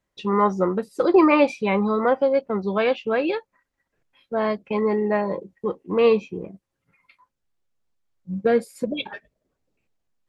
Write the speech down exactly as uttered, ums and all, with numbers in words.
مش منظم. بس قولي ماشي يعني، هو المرة اللي فاتت كان صغير شوية، فكان ال ماشي يعني. بس بقى